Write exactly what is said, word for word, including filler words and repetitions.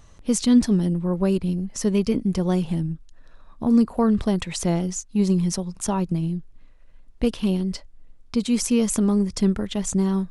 His gentlemen were waiting, so they didn't delay him. Only Cornplanter says, using his old side name, "Big Hand, did you see us among the timber just now?"